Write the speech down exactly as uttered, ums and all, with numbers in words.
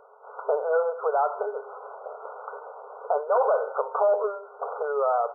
in areas without cities. And nobody, from Colton to uh,